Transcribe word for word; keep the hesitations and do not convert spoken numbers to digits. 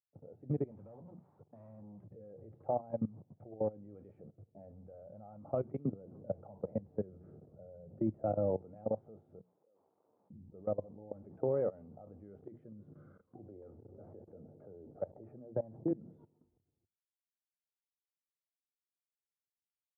significant developments, and uh, it's time for a new edition. And, uh, and I'm hoping that a comprehensive, uh, detailed analysis of the relevant law in Victoria and other jurisdictions will be of assistance to practitioners and students.